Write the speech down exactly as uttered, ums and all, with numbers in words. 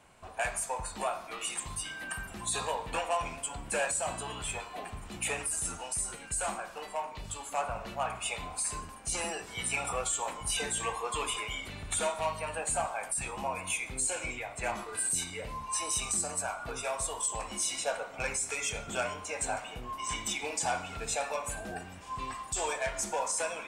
Xbox One 游戏主机。随后，东方明珠在上周日宣布，全资子公司上海东方明珠发展文化有限公司近日已经和索尼签署了合作协议，双方将在上海自由贸易区设立两家合资企业，进行生产和销售索尼旗下的 PlayStation 软硬件产品以及提供产品的相关服务。作为 Xbox 三六零